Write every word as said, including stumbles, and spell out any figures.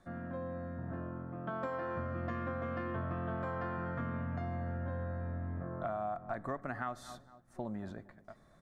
Uh, I grew up in a house full of music.